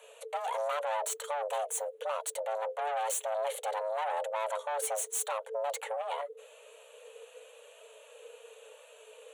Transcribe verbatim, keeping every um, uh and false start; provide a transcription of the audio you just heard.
The bow and ladder at toll gates and plot to be laboriously lifted and lowered while the horses stop mid-career.